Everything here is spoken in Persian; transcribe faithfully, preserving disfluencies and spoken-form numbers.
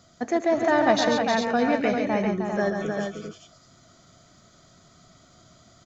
بهتر و شرکت‌های بهتری سازی.